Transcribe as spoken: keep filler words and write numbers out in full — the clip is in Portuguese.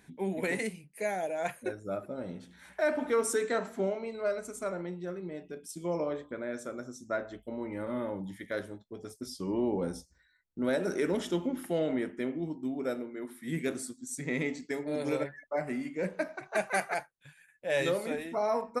Whey, caralho. Exatamente. É porque eu sei que a fome não é necessariamente de alimento, é psicológica, né? Essa necessidade de comunhão, de ficar junto com outras pessoas. Não é, eu não estou com fome, eu tenho gordura no meu fígado suficiente, tenho gordura na Aham. minha barriga. É, Não isso me aí. falta